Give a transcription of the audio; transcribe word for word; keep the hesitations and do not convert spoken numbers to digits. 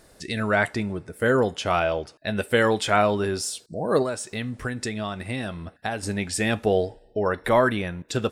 interacting with the feral child, and the feral child is more or less imprinting on him as an example or a guardian to the